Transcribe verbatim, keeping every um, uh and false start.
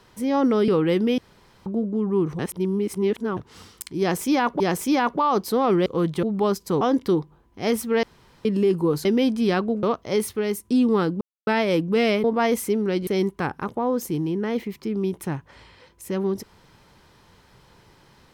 sí ọ̀nà ọ̀rẹ́ méjì Agugu Road destination yà sí apá ọ̀tún ọ̀rẹ́ Ọ̀jọ̀kú bus stop onto express Lagos méjì Agugu express E one gba ẹ̀gbẹ́ mobile sim registration center apá òsì ní nine fifty meter seventy